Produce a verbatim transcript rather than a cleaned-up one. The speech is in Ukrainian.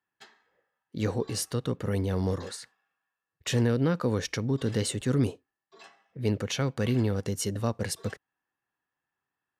Його істоту пройняв мороз. Чи не однаково, що бути десь у тюрмі? Він почав порівнювати ці два перспективи.